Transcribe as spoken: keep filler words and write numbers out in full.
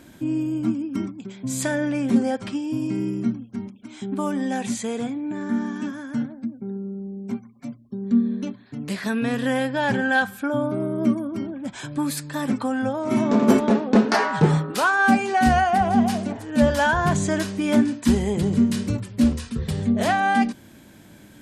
Salir de aquí, volar serena. Déjame regar la flor, buscar color. Baile de la serpiente.